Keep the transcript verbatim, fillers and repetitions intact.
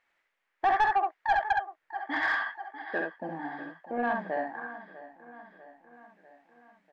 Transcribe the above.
그렇구나. 폴란드.